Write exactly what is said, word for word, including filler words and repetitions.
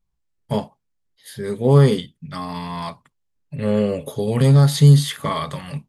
あ、すごいなぁ。もう、これが紳士かと思っ